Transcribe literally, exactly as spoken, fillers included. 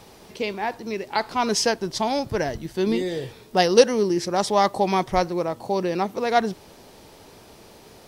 came after me, I kind of set the tone for that. You feel me? Yeah. Like literally. So that's why I called my project what I called it. And I feel like I just